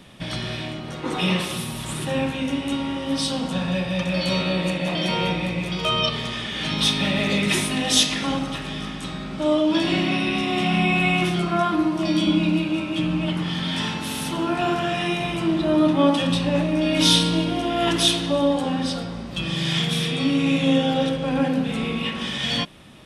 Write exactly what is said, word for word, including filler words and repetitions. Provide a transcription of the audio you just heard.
If there is a way, take this cup away from me, for I don't want to taste its poison, feel it burn me.